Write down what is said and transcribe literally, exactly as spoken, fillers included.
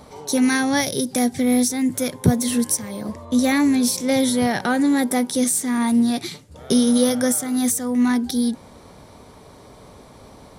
takie małe i te prezenty podrzucają. Ja myślę, że on ma takie sanie i jego sanie są magiczne.